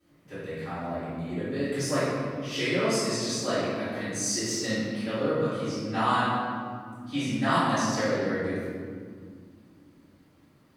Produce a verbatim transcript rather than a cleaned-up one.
that they kinda, like, need a bit 'cause, like, Shaydos is just, like, a consistent killer, but he's not he's not necessarily very good